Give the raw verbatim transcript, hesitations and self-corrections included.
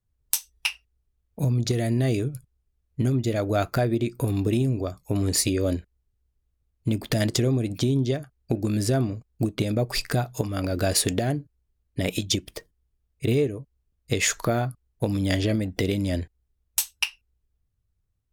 Omugyera Nile n'omugyera gwa kabiri omu buraingwa omunsi yoona. Nigutandikira omuri Jinja gugumizamu gutemba kuhika omu mahanga ga Sudan na Egypt. Reero eshuka omu nyanja Mediterranean.